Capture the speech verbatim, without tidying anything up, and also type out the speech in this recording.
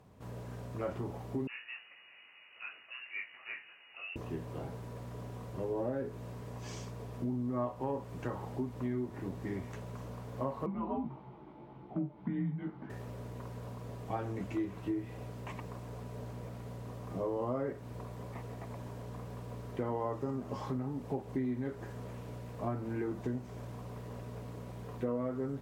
na tuhku kita. Alright. Una ko takut niyo suki. Akan ako kupinit. Anikiti. Alright. Tawagan ako ng kupinit. Anluting. Tawagan